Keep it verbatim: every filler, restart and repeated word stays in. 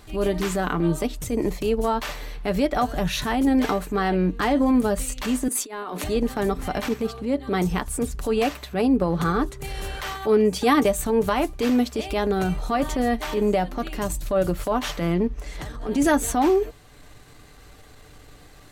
wurde dieser am sechzehnten Februar. Er wird auch erscheinen auf meinem Album, was dieses Jahr auf jeden Fall noch veröffentlicht wird, mein Herzensprojekt Rainbow Heart. Und ja, der Song Vibe, den möchte ich gerne heute in der Podcast-Folge vorstellen. Und dieser Song